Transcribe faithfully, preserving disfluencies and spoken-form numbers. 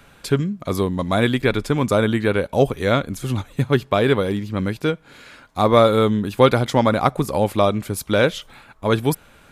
Tim, also meine League hatte Tim und seine League hatte auch er. Inzwischen habe ich beide, weil er die nicht mehr möchte. Aber ähm, ich wollte halt schon mal meine Akkus aufladen für Splash, aber ich wusste